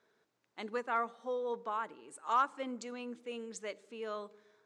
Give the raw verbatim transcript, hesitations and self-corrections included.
and with our whole bodies, often doing things that feel